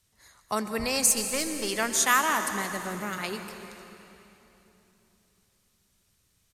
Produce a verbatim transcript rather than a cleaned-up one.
Ond wnes i ddim byd ond siarad, medda fy nhraig.